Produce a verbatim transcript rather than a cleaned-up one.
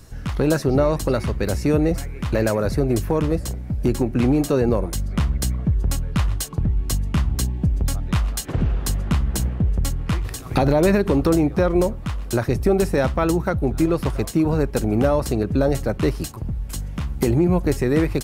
relacionados con las operaciones, la elaboración de informes y el cumplimiento de normas. A través del control interno, la gestión de SEDAPAL busca cumplir los objetivos determinados en el plan estratégico, el mismo que se debe ejecutar